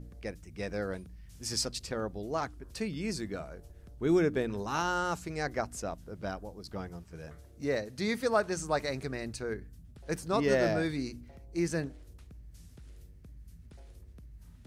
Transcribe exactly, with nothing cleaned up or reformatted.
get it together and this is such terrible luck. But two years ago, we would have been laughing our guts up about what was going on for them. Yeah. Do you feel like this is like Anchorman two? It's not yeah. that the movie isn't